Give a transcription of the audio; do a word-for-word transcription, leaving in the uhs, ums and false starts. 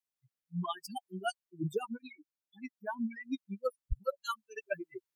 माझ्या अंगात ऊर्जा भरली आणि त्यामुळे मी दिवसभर काम करत राहिले.